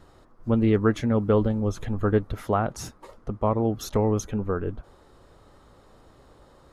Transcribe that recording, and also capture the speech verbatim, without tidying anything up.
When the original building was converted to flats, the bottle store was converted.